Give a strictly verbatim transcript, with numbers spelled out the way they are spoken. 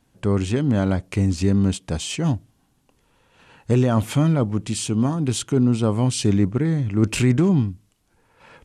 quatorzième et à la quinzième station. Elle est enfin l'aboutissement de ce que nous avons célébré, le Triduum.